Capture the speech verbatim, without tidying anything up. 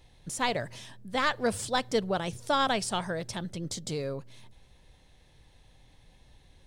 cider. That reflected what I thought I saw her attempting to do.